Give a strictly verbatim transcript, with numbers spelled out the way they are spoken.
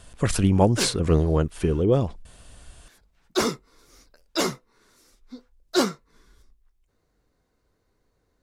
For three months, everything went fairly well.